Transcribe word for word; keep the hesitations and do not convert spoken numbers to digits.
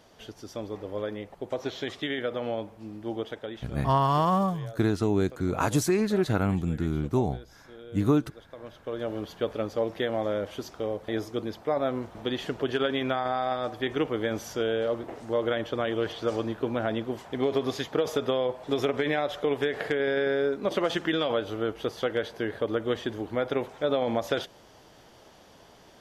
네. 아. 그래서 왜 그 아주 세일즈를 잘하는 분들도 이걸 szkoleniowym z Piotrem Solkiem, ale wszystko jest zgodnie z planem. Byliśmy podzieleni na dwie grupy, więc była ograniczona ilość zawodników, mechaników i było to dosyć proste do, do zrobienia, aczkolwiek no, trzeba się pilnować, żeby przestrzegać tych odległości dwóch metrów. Wiadomo, maseczki.